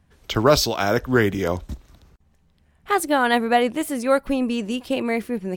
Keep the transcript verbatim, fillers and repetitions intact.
to Wrestle Addict Radio. How's it going, everybody? This is your Queen Bee, the Kate Murphy from the